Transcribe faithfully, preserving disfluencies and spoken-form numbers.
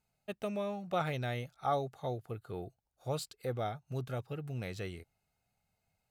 मोहिनीअट्टमाव बाहायनाय आव-फावफोरखौ हस्त एबा मुद्राफोर बुंनाय जायो।